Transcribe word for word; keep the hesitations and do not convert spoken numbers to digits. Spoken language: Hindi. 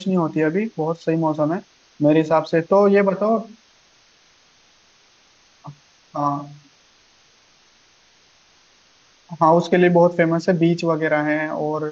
नहीं होती अभी, बहुत सही मौसम है मेरे हिसाब से। तो ये बताओ। हाँ हाँ, उसके लिए बहुत फेमस है, बीच वगैरह हैं और